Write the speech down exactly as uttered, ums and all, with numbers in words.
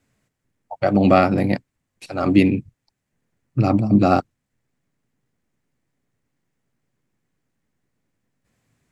ออกแบบโรงพยาบาลอะไรเงี้ยสนามบินบลาบลาบลา